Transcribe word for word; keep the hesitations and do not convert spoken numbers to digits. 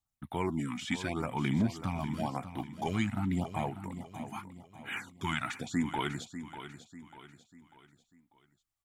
Kolmion sisällä oli mustalla maalattu koiran ja auton kuva. Koirasta sinkoili.